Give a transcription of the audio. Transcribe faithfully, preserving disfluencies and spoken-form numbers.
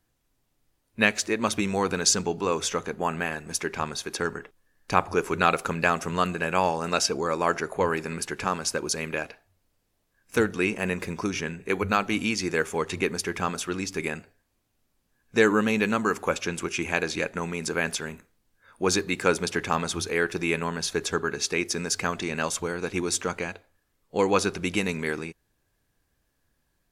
Next, it must be more than a simple blow struck at one man, Mister Thomas Fitzherbert. Topcliffe would not have come down from London at all unless it were a larger quarry than Mister Thomas that was aimed at. Thirdly, and in conclusion, it would not be easy, therefore, to get Mister Thomas released again. There remained a number of questions which he had as yet no means of answering. Was it because Mister Thomas was heir to the enormous Fitzherbert estates in this county and elsewhere that he was struck at? Or was it the beginning merely?